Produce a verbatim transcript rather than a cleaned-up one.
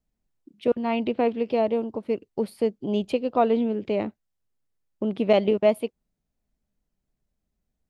जो ninety five लेके आ रहे हैं उनको फिर उससे नीचे के कॉलेज मिलते हैं, उनकी वैल्यू वैसे।